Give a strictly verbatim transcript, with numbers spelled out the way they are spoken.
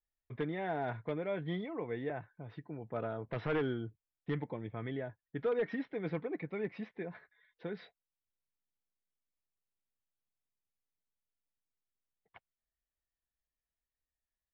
Tenía, cuando era niño lo veía, así como para pasar el tiempo con mi familia. Y todavía existe, me sorprende que todavía existe, ¿sabes?